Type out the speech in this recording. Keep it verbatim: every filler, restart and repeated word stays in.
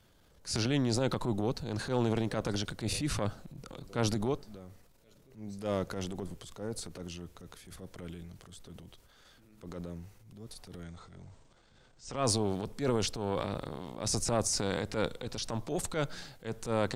К сожалению, не знаю, какой год. эн эйч эл наверняка так же, как и FIFA. Каждый год? Да. Да, каждый год выпускается, так же, как FIFA параллельно просто идут по годам. двадцать второй эн эйч эл. Сразу вот первое, что ассоциация, это, это штамповка, это